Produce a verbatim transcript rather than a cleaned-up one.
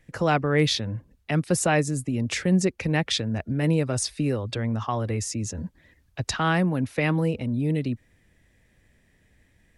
Collaboration emphasizes the intrinsic connection that many of us feel during the holiday season, a time when family and unity